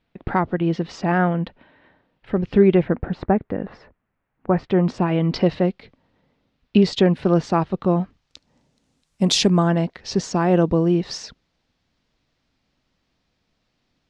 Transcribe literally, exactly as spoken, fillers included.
properties of sound from three different perspectives: Western scientific, Eastern philosophical, and shamanic societal beliefs.